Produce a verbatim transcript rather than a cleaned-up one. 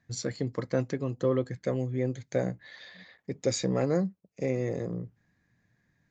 mensaje importante con todo lo que estamos viendo esta, esta semana. Em,